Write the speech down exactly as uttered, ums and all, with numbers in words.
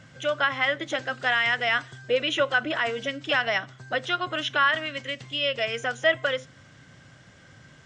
बच्चों का health checkup कराया गया। बेबी शो का भी आयोजन किया गया। बच्चों को पुरस्कार भी वितरित किए गए। इस अवसर पर